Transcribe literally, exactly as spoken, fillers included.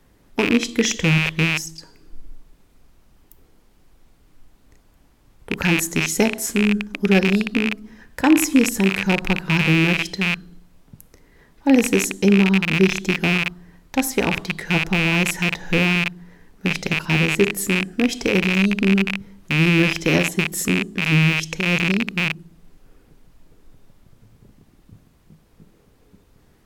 und nicht gestört wirst. Du kannst dich setzen oder liegen, ganz wie es dein Körper gerade möchte, weil es ist immer wichtiger, dass wir auf die Körperweisheit hören. Möchte er gerade sitzen? Möchte er liegen? Wie möchte er sitzen? Wie möchte er liegen?